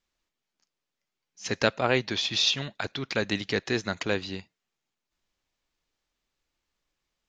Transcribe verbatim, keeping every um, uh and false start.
Cet appareil de succion a toute la délicatesse d'un clavier.